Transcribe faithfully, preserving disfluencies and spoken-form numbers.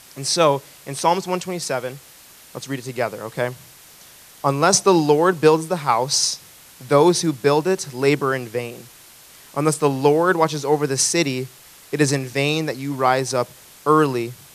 And so, in Psalms one twenty-seven, let's read it together, okay? Unless the Lord builds the house, those who build it labor in vain. Unless the Lord watches over the city, it is in vain that you rise up early